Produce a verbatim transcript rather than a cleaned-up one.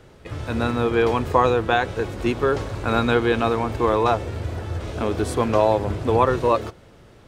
And then there'll be one farther back that's deeper, and then there'll be another one to our left. And we'll just swim to all of them. The water's a lot